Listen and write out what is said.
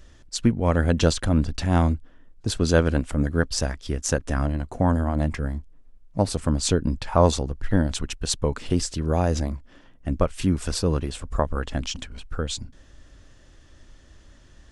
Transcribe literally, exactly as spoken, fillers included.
Sweetwater had just come to town. This was evident from the gripsack he had set down in a corner on entering, also from a certain tousled appearance which bespoke hasty rising and but few facilities for proper attention to his person.